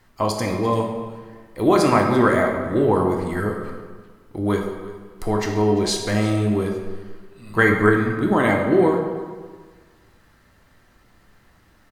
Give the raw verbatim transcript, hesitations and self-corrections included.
I was thinking, well, it wasn't like we were at war with Europe, with Portugal, with Spain, with Great Britain. We weren't at war.